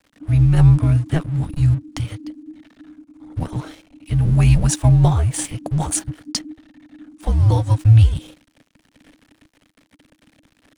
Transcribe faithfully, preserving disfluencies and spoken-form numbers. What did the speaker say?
remember that what you did, well, in a way it was for my sake, wasn't it? For love of me.